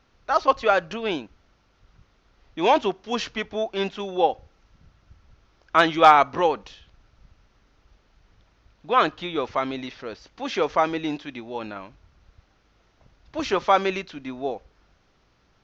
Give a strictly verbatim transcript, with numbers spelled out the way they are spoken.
That's what you are doing. You want to push people into war, and you are abroad. Go and kill your family first. Push your family into the war now. Push your family to the war.